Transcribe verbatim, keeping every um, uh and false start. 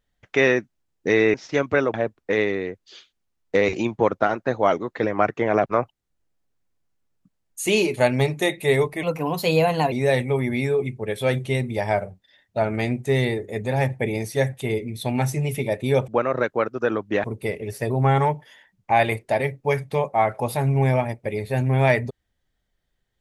Que eh, siempre los eh, eh, importantes o algo que le marquen a la, ¿no? Sí, realmente creo que lo que uno se lleva en la vida es lo vivido y por eso hay que viajar. Realmente es de las experiencias que son más significativas Buenos recuerdos de los viajes. porque el ser humano, al estar expuesto a cosas nuevas, experiencias nuevas, es